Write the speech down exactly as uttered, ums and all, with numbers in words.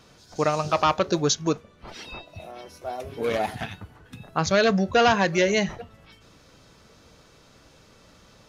Kurang lengkap apa tuh gue sebut? Uh, selalu. Oh ya. Langsung aja buka lah hadiahnya.